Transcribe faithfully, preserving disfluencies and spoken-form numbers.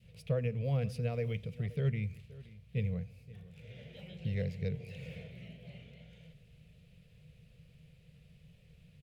starting at one, so now they wait till three thirty. Anyway, you guys get it.